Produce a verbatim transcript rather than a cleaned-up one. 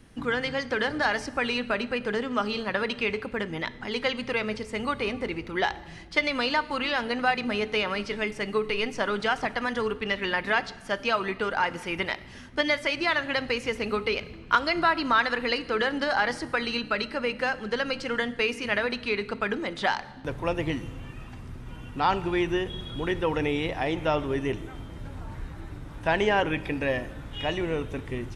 குழந்தைகள் தொடர்ந்து அரசு பள்ளியில் படிப்பை தொடரும் வகையில் நடவடிக்கை எடுக்கப்படும் என பள்ளிக்கல்வித்துறை அமைச்சர் செங்கோட்டையன் தெரிவித்துள்ளார். சென்னை மயிலாப்பூரில் அங்கன்வாடி மையத்தை அமைச்சர்கள் செங்கோட்டையன், சரோஜா, சட்டமன்ற உறுப்பினர்கள் நடராஜ், சத்யா உள்ளிட்டோர் ஆய்வு செய்தனர். பின்னர் செய்தியாளர்களிடம் பேசிய செங்கோட்டையன், அங்கன்வாடி மாணவர்களை தொடர்ந்து அரசு பள்ளியில் படிக்க வைக்க முதலமைச்சருடன் பேசி நடவடிக்கை எடுக்கப்படும் என்றார். இந்த குழந்தைகள் நான்கு வயது முடிந்தவுடனேயே ஐந்தாவது வயதில் தனியார் இருக்கின்ற கல்வி நிறுவனத்திற்கு